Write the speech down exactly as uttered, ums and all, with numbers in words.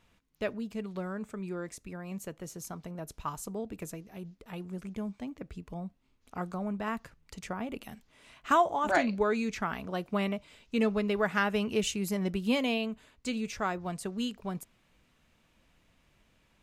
that we could learn from your experience that this is something that's possible, because I I, I really don't think that people are going back to try it again. How often right. were you trying? Like when, you know, when they were having issues in the beginning, did you try once a week, once